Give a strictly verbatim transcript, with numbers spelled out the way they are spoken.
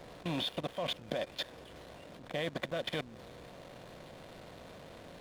for the first bit, okay, because that's your